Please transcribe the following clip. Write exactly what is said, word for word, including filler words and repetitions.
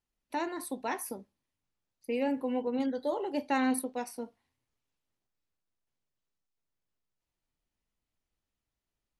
estaban a su paso, se iban como comiendo todo lo que estaban a su paso.